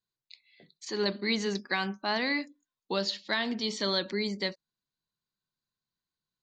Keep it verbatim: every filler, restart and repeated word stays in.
Celebrezze's grandfather was Frank de Celebrezze de